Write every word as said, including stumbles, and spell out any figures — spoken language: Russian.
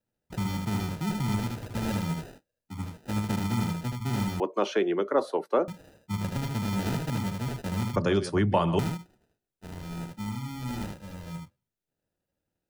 В отношении Microsoft подает свои бандлы.